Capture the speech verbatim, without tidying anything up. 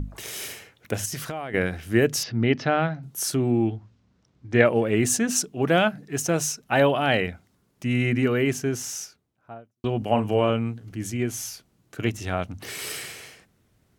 Das ist die Frage. Wird Meta zu der Oasis oder ist das I O I, die die Oasis halt so bauen wollen, wie sie es für richtig halten?